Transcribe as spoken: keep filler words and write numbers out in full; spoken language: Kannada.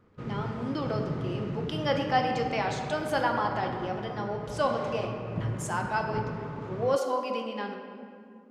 ನಾವು ಮುಂದೂಡೋದಕ್ಕೆ ಬುಕ್ಕಿಂಗ್ ಅಧಿಕಾರಿ ಜೊತೆ ಅಷ್ಟೊಂದು ಸಲ ಮಾತಾಡಿ ಅವರನ್ನು ಒಪ್ಸೋ ಹೊತ್ತಿಗೆ ನಂಗೆ ಸಾಕಾಗೋಯ್ತು. ರೋಸ್ ಹೋಗಿದ್ದೀನಿ ನಾನು.